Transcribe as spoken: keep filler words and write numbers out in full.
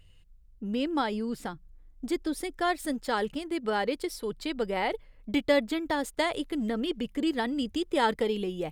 में मायूस आं जे तुसें घर संचालकें दे बारे च सोचे बगैर डिटर्जैंट आस्तै इक नमीं बिक्करी रणनीति त्यार करी लेई ऐ।